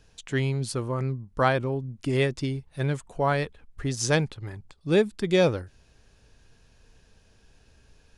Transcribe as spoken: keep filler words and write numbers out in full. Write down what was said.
Streams of unbridled gaiety and of quiet presentiment live together.